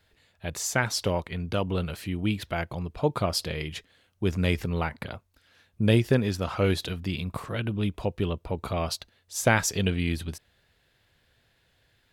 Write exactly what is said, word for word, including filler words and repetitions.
at SaaStock in Dublin a few weeks back on the podcast stage with Nathan Latka. Nathan is the host of the incredibly popular podcast SaaS Interviews with